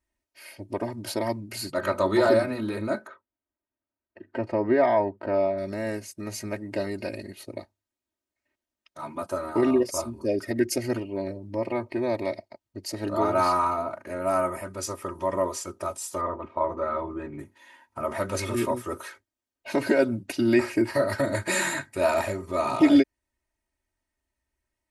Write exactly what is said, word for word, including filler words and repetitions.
فباروح بصراحة أتبسط ده كطبيعة وباخد يعني اللي هناك؟ كطبيعة وكناس، الناس هناك جميلة يعني بصراحة. عامةً قُل لي أنا بس أنت فاهمك. بتحب تسافر برّه وكده والّا بتسافر جوّه أنا بس؟ يعني لا أنا باحب أسافر برّه، بس أنت هتستغرب الحوار ده أوي منّي. أنا باحب أسافر في أفريقيا. بجد ليه كده؟ باحب إيه اللي